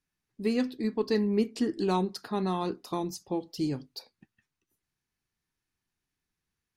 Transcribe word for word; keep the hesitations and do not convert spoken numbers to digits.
wird über den Mittellandkanal transportiert.